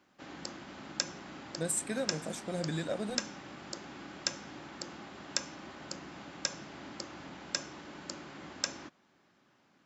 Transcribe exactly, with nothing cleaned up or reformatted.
بس كده، ما ينفعش اكلها بالليل ابدا.